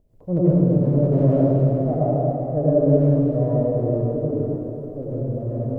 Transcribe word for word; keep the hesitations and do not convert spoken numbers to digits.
Con